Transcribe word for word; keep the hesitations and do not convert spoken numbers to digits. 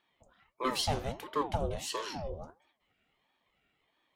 observez tout autour du séjour.